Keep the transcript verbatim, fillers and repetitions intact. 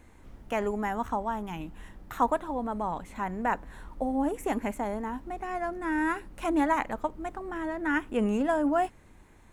แกรู้ไหมว่าเขาว่าไงเขาก็โทรมาบอกฉันแบบโอ้ยเสียงใสๆเลยนะไม่ได้แล้วนะแค่นี้แหละแล้วก็ไม่ต้องมาแล้วนะอย่างนี้เลยเว้ย